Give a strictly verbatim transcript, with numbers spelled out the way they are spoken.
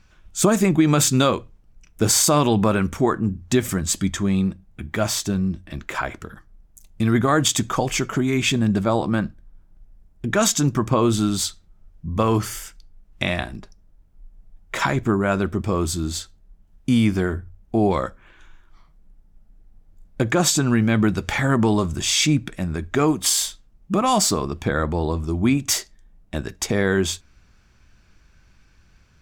So I think we must note the subtle but important difference between Augustine and Kuyper. In regards to culture creation and development, Augustine proposes both and. Kuyper rather proposes either or. Augustine remembered the parable of the sheep and the goats, but also the parable of the wheat and the tares.